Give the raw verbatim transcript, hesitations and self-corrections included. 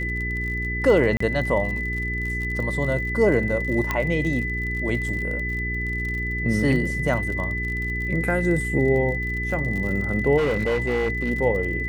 个人的那种怎么说呢？个人的舞台魅力为主的，是、嗯、是这样子吗？应该是说，像我们很多人都说 B-boy